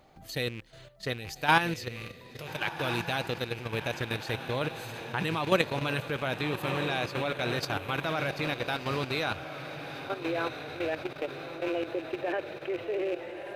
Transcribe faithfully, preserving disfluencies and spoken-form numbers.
Sen, sen estants, eh, tota l'actualitat, totes les novetats en el sector. Anem a veure com van els preparatius, ho fem amb la seva alcaldessa. Marta Barrachina, què tal? Molt bon dia. Bon dia. Mira, sí que en la intensitat que se